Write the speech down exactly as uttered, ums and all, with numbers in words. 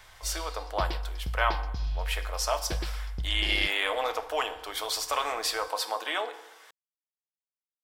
в этом плане, то есть прям вообще красавцы. И он это понял, то есть он со стороны на себя посмотрел